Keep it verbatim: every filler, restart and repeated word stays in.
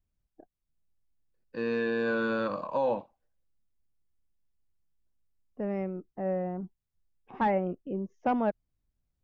اه آه. تمام. آه. in summer